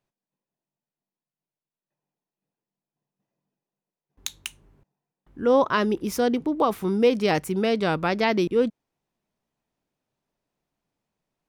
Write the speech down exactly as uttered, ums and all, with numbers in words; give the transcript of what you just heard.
Lo àmì ìsọdipúpọ̀ fún méje àti mẹ́jọ àbájáde yóò